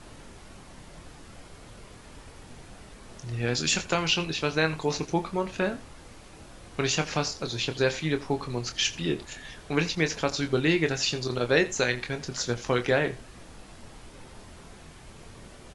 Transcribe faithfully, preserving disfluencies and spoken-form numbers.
Ja, also ich habe damals schon, ich war sehr ein großer Pokémon-Fan und ich habe fast, also ich habe sehr viele Pokémons gespielt. Und wenn ich mir jetzt gerade so überlege, dass ich in so einer Welt sein könnte, das wäre voll geil.